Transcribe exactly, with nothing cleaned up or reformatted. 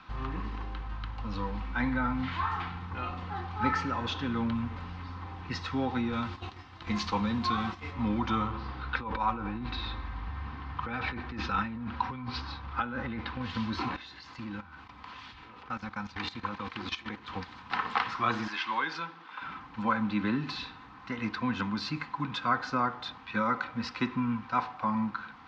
Also Eingang, Wechselausstellungen, Historie, Instrumente, Mode, globale Welt, Graphic Design, Kunst, alle elektronischen Musikstile. Also ganz wichtig halt auch dieses Spektrum. Das ist quasi diese Schleuse, wo einem die Welt der elektronischen Musik guten Tag sagt. Björk, Miss Kitten, Daft Punk,